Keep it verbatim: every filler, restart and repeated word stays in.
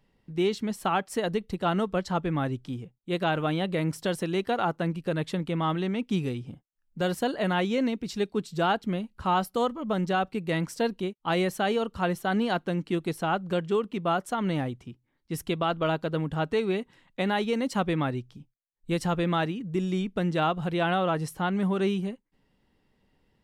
देश में साठ से अधिक ठिकानों पर छापेमारी की है। ये कार्रवाइयां गैंगस्टर से लेकर आतंकी कनेक्शन के मामले में की गई हैं। दरअसल एन आई ए ने पिछले कुछ जांच में खासतौर पर पंजाब के गैंगस्टर के आई एस आई और खालिस्तानी आतंकियों के साथ गठजोड़ की बात सामने आई थी, जिसके बाद बड़ा कदम उठाते हुए एन आई ए ने छापेमारी की। यह छापेमारी दिल्ली, पंजाब, हरियाणा और राजस्थान में हो रही है।